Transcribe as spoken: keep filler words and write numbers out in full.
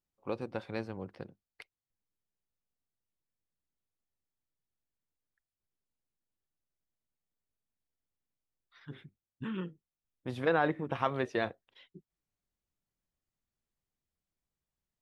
الكليات الداخلية زي ما قلت لك. مش باين عليك متحمس يعني.